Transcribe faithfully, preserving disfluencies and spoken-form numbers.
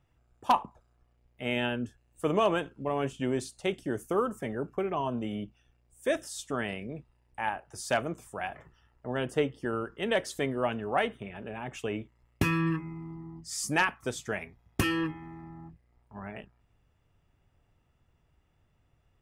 pop. And for the moment, what I want you to do is take your third finger, put it on the fifth string at the seventh fret, and we're going to take your index finger on your right hand and actually snap the string. All right.